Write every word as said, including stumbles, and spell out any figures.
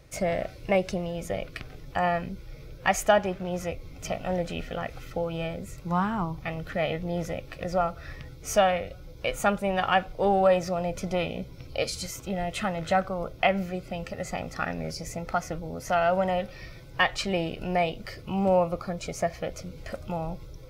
to making music. Um, I studied music technology for like four years. Wow. And creative music as well. So it's something that I've always wanted to do. It's just, you know, trying to juggle everything at the same time is just impossible. So I want to actually make more of a conscious effort to put more